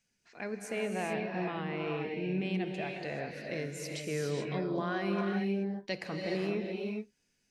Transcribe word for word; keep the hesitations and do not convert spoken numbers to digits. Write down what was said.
I would say that my main objective is to align the company